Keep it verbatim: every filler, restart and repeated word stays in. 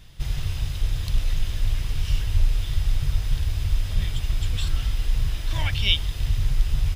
Crikey!